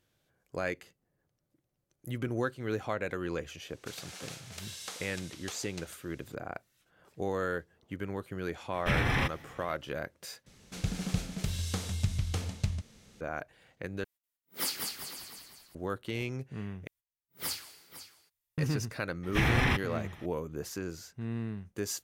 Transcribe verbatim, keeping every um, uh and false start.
Like, you've been working really hard at a relationship or something, mm-hmm. and you're seeing the fruit of that. Or you've been working really hard on a project that, and the working, mm. it's just kind of moving. You're like, whoa, this is, mm. this